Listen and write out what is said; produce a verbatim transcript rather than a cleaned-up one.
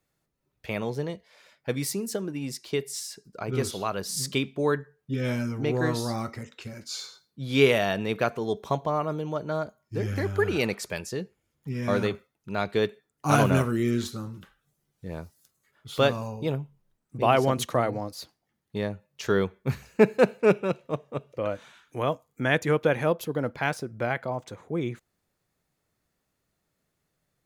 panels in it. Have you seen some of these kits? I Those, guess a lot of skateboard yeah, the makers. Raw Rocket kits. Yeah, and they've got the little pump on them and whatnot. They're yeah. they're pretty inexpensive. Yeah. Are they not good? I I've don't know. never used them. Yeah. So, but, you know. Buy once, cry once. Yeah, true. But, well, Matthew, hope that helps. We're going to pass it back off to Hui.